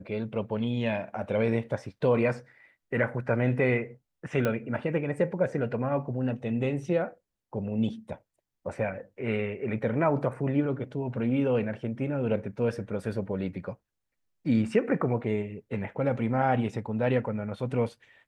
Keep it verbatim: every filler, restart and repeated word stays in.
que él proponía a través de estas historias era justamente, se lo, imagínate que en esa época se lo tomaba como una tendencia comunista. O sea, eh, El Eternauta fue un libro que estuvo prohibido en Argentina durante todo ese proceso político. Y siempre como que en la escuela primaria y secundaria, cuando nosotros